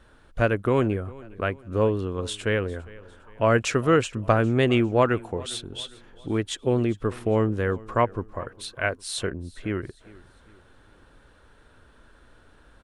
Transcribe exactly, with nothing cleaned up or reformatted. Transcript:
Patagonia, like those of Australia, are traversed by many watercourses, which only perform their proper parts at certain periods.